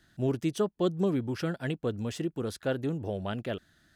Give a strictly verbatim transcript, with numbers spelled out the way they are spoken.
मुर्तीचो पद्म विभूषण आनी पद्मश्री पुरस्कार दिवन भोवमान केला.